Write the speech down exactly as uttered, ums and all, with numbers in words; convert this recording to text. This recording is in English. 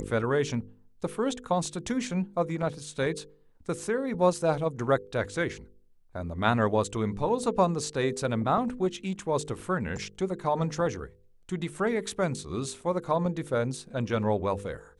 Confederation, the first Constitution of the United States, the theory was that of direct taxation, and the manner was to impose upon the states an amount which each was to furnish to the common treasury, to defray expenses for the common defense and general welfare.